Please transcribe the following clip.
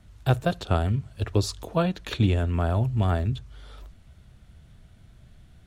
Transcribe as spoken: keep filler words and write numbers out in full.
At that time it was quite clear in my own mind